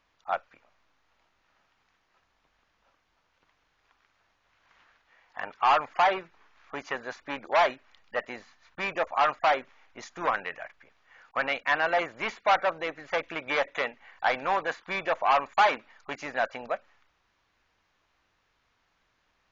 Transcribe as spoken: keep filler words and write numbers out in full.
R P M. And arm five, which has the speed y, that is speed of arm five is two hundred R P M. When I analyze this part of the epicyclic gear train, I know the speed of arm five, which is nothing but